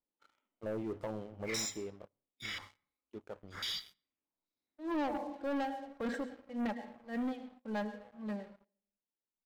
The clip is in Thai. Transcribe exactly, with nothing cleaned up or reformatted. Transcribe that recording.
เราอยู่ต้องมาเล่นเกมแบบอยู่กับนี้โอ้ตัวละคนคือเป็นแบบแล้วนี่คนละเลย